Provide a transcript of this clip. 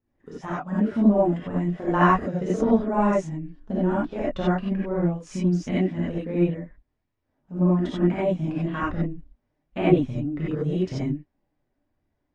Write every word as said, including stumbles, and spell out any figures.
It was that wonderful moment when, for lack of a visible horizon, the not yet darkened world seems infinitely greater. A moment when anything can happen, anything be believed in.